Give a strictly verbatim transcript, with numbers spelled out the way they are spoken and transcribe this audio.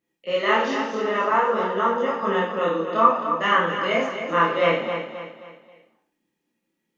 El álbum fue grabado en Londres con el productor Dan West McGregor.